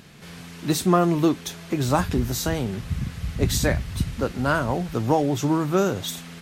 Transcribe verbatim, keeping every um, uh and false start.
This man looked exactly the same, except that now the roles were reversed.